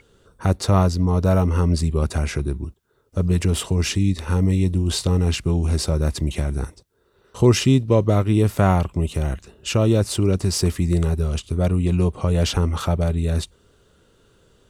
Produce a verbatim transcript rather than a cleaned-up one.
حتی از مادرم هم زیباتر شده بود و به جز خورشید همه دوستانش به او حسادت می کردند. خورشید با بقیه فرق می کرد. شاید صورت سفیدی نداشت و روی لب‌هایش هم خبری از